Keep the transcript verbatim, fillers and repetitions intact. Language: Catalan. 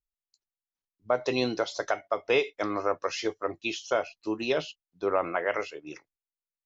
Va tenir un destacat paper en la repressió franquista a Astúries durant la Guerra Civil.